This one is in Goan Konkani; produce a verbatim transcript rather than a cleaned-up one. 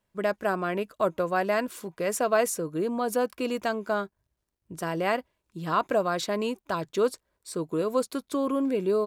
एवढ्या प्रामाणीक ऑटोवाल्यान फुकेसवाय सगळी मजत केली तांकां, जाल्यार ह्या प्रवाश्यांनी ताच्योच सगळ्यो वस्तू चोरून व्हेल्यो.